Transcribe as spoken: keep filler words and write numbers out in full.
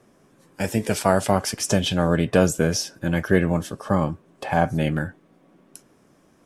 I think the Firefox extension already does this, and I created one for Chrome, Tab Namer.